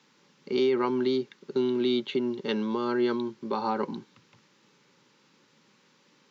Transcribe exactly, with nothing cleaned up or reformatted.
A. Ramli, Ng Li Chin and Mariam Baharom.